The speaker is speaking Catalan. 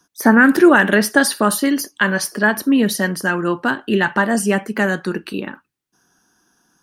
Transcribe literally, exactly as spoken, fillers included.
Se n'han trobat restes fòssils en estrats miocens d'Europa i la part asiàtica de Turquia.